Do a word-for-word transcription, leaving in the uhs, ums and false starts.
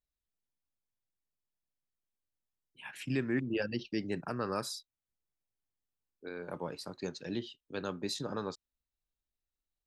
Ja, viele mögen die ja nicht wegen den Ananas. Äh, aber ich sag dir ganz ehrlich, wenn da ein bisschen Ananas